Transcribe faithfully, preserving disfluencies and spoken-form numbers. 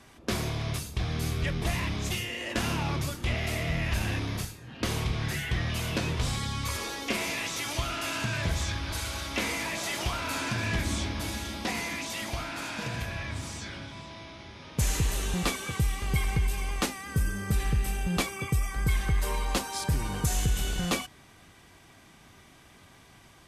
You patch it up again. As she was, as she was, as she was.